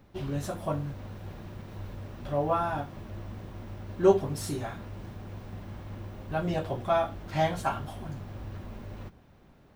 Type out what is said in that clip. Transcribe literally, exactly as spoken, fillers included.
ผมเลยสักคนเพราะว่าลูกผมเสียแล้วเมียผมก็แท้งสามคน